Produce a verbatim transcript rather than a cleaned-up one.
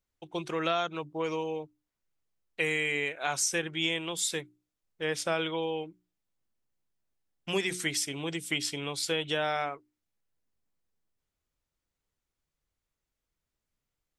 controlar, no puedo eh, hacer bien, no sé. Es algo muy difícil, muy difícil. No sé ya.